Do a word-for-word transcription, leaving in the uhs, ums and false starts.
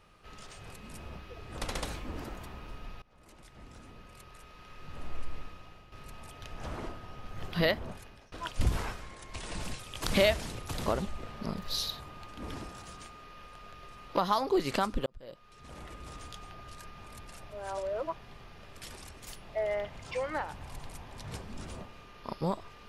Here. Here. Got him. Nice. Well, how long was he camping up here? Well, well. Uh, do you want that? What?